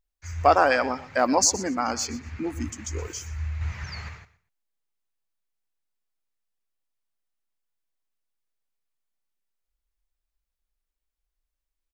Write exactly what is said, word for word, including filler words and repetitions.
Para ela, é a nossa homenagem no vídeo de hoje.